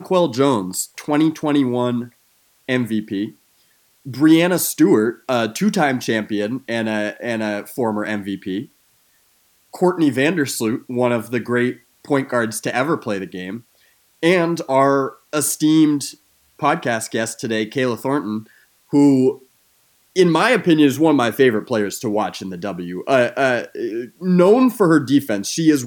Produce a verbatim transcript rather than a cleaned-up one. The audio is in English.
Jonquel Jones, twenty twenty-one M V P. Breanna Stewart, a two-time champion and a and a former M V P. Courtney Vandersloot, one of the great point guards to ever play the game. And our esteemed podcast guest today, Kayla Thornton, who, in my opinion, is one of my favorite players to watch in the W. Uh, uh, known for her defense, she is